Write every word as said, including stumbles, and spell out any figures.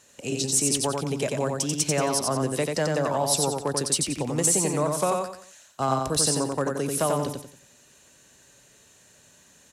Agency is working to get more details on the victim. There are also reports of two people missing in Norfolk. A person reportedly fell into